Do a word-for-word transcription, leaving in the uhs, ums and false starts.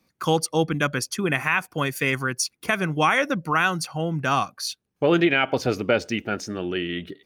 Colts opened up as two and a half point favorites. Kevin, why are the Browns home dogs? Well, Indianapolis has the best defense in the league.